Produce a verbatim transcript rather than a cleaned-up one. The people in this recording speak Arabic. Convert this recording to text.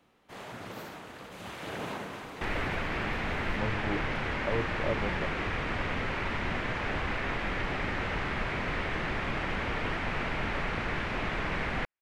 مظبوط. حاول تقرب بقى.